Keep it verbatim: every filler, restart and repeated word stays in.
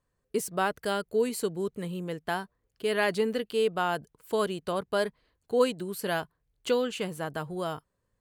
اس بات کا کوئی ثبوت نہیں ملتا کہ راجندر کے بعد فوری طور پر کوئی دوسرا چول شہزادہ ہوا۔